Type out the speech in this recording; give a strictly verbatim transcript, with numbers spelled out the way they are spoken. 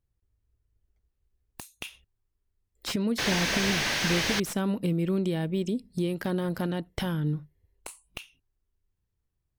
Kimu kyakuna bw'okubisaamu emirundi abiri yenkanankana ttaano.